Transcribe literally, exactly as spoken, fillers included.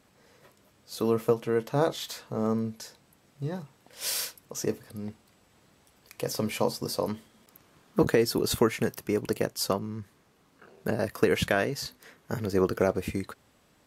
solar filter attached, and yeah, I'll see if I can get some shots of the sun. Okay, so it was fortunate to be able to get some uh, clear skies, and I was able to grab a few